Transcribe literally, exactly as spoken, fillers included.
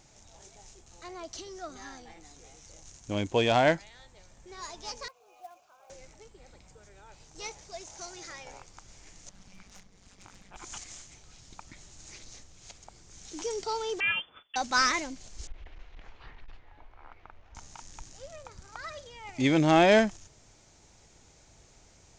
And I can go higher. You want me to pull you higher? No, I guess I can jump higher. I think you have like two hundred dollars. Yes, please pull me higher. You can pull me back to the bottom. Even higher? Even higher?